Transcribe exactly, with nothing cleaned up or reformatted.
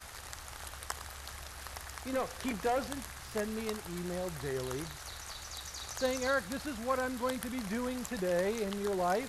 You know, he doesn't send me an email daily saying, Eric, this is what I'm going to be doing today in your life.